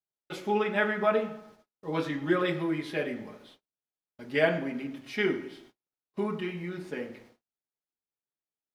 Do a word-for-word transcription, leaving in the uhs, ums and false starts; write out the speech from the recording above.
was fooling everybody? Or was he really who he said he was? Again, we need to choose. Who do you think